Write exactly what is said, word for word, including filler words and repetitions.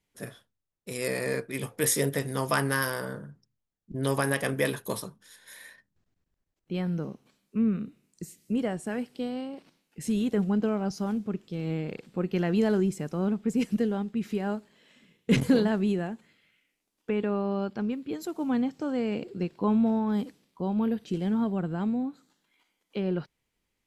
Sí. Eh, y los presidentes no van a, no van a cambiar las cosas. Entiendo. Mm, s- mira, ¿sabes qué? Sí, te encuentro razón porque, porque la vida lo dice, a todos los presidentes lo han pifiado en Ujú. la vida, pero también pienso como en esto de, de cómo, eh, cómo los chilenos abordamos eh, los